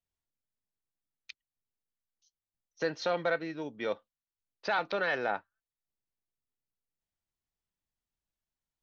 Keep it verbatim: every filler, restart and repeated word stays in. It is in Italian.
Senza ombra di dubbio. Ciao Antonella,